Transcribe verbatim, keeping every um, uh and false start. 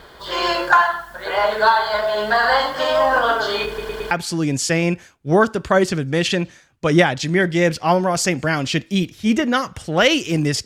Absolutely insane, worth the price of admission. But yeah, Jahmyr Gibbs, Amon-Ra Saint Brown should eat. He did not play in this